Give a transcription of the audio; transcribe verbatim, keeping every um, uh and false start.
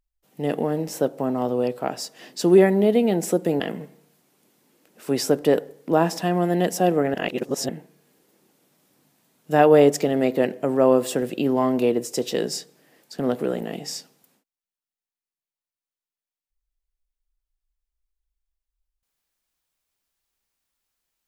knit one, slip one all the way across. So we are knitting and slipping them. If we slipped it last time on the knit side, we're going to listen. That way it's going to make a, a row of sort of elongated stitches. It's going to look really nice.